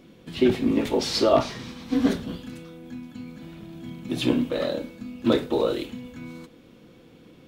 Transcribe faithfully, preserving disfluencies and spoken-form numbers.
Chafing nipples suck. It's been bad, like bloody.